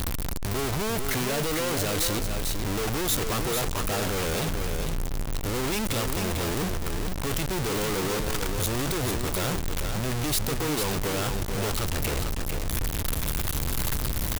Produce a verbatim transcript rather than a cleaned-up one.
বহু ক্ৰীড়া দলৰ জাৰ্চি লগো ছপা কৰা থকাৰ দৰে ৰ'য়িং ক্লাবসমূহৰো প্ৰতিটো দলৰ লগত জড়িত হৈ থকা নিৰ্দিষ্টকৈ ৰং কৰা দেখা থাকে।